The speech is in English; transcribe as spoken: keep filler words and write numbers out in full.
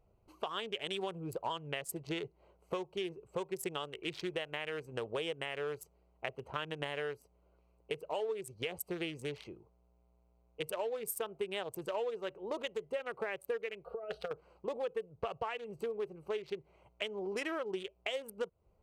find anyone who's on message, focus, focusing on the issue that matters and the way it matters at the time it matters. It's always yesterday's issue. It's always something else. It's always like, look at the Democrats, they're getting crushed, or look what the Biden's doing with inflation. And literally, as the